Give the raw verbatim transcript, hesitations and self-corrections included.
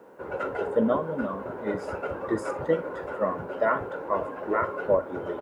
The phenomenon is distinct from that of black-body radiation.